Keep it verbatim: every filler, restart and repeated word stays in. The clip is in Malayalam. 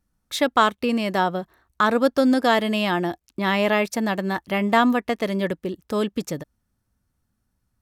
ക്ഷപാർട്ടി നേതാവ് അറുപത്തൊന്നുകാരനെയാണ് ഞായറാഴ്ച നടന്ന രണ്ടാംവട്ട തെരഞ്ഞെടുപ്പിൽ തോൽപ്പിച്ചത്